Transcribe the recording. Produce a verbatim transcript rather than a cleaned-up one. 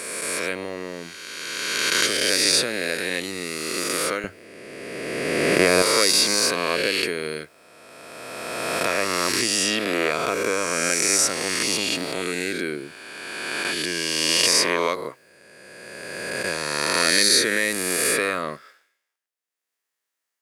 vraiment... Ça sonne, mais l'adrénaline est folle. Et à la fois, ici, ça me rappelle que... pareil, imprévisible et rappeur, malgré cinquante prisons qui m'ont ordonné de... de casser les bras, quoi. Dans la même semaine, il fait un...